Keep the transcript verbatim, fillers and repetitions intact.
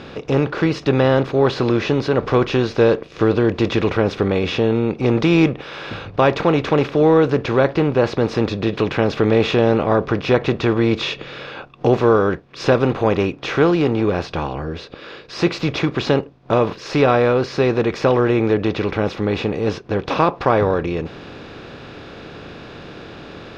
increased demand for solutions and approaches that further digital transformation. Indeed, by twenty twenty-four, the direct investments into digital transformation are projected to reach over seven point eight trillion U S dollars. sixty-two percent of C I Os say that accelerating their digital transformation is their top priority. And